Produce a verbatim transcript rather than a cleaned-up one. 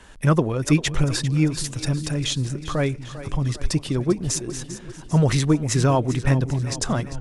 In other words, each person yields to the temptations that prey upon his particular weaknesses, and what his weaknesses are will depend upon his type.